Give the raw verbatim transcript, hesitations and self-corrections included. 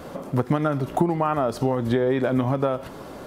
بتمنى انتم تكونوا معنا الاسبوع الجاي لانه هذا